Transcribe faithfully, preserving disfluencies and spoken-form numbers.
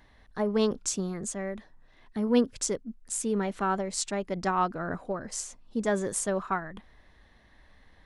I winked, he answered. I wink to see my father strike a dog or a horse. He does it so hard.